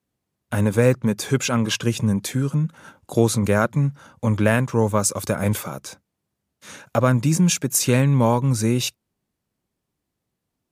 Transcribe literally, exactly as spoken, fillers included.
Eine Welt mit hübsch angestrichenen Türen, großen Gärten und Land Rovers auf der Einfahrt. Aber an diesem speziellen Morgen sehe ich